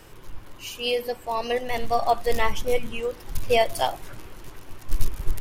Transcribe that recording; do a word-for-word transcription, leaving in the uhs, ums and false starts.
She is a former member of the National Youth Theatre.